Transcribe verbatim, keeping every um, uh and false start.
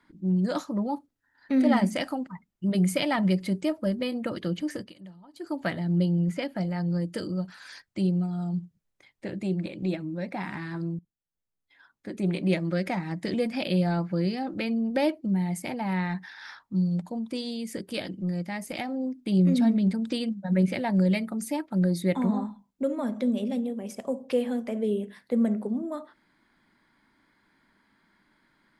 nữa không, đúng không? Tức là Ừm. sẽ không phải mình sẽ làm việc trực tiếp với bên đội tổ chức sự kiện đó, chứ không phải là mình sẽ phải là người tự tìm ờ, tự tìm địa điểm với cả tự tìm địa điểm với cả tự liên hệ ờ, với bên bếp, mà sẽ là ừm, công ty sự kiện người ta sẽ tìm cho mình Ừm. thông tin và mình sẽ là người lên concept và người duyệt, Ờ, đúng không? đúng rồi, tôi nghĩ là như vậy sẽ ok hơn, tại vì tụi mình cũng